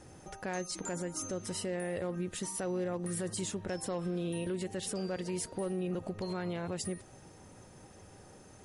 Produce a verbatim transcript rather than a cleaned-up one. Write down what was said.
pokazać to, co się robi przez cały rok w zaciszu pracowni. Ludzie też są bardziej skłonni do kupowania właśnie